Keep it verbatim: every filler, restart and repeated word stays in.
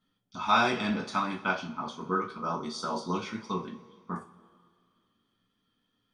The high-end Italian fashion house Roberto Cavalli sells luxury clothing